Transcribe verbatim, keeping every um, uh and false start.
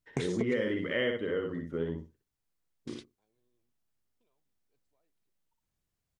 and we had him after everything.